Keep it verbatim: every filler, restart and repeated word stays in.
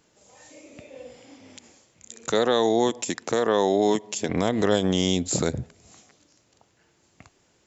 караоке караоке на границе